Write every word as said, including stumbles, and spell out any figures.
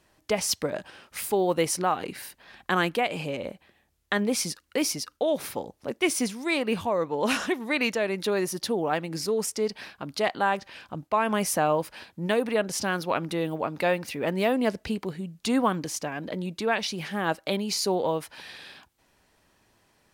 desperate for this life, and I get here and this is this is awful. Like, this is really horrible. I really don't enjoy this at all. I'm exhausted, I'm jet lagged, I'm by myself, nobody understands what I'm doing or what I'm going through, and the only other people who do understand, and you do actually have any sort of